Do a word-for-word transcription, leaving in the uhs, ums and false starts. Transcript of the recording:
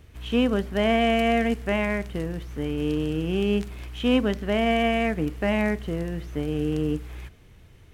She was very fair to see. She was very fair to see.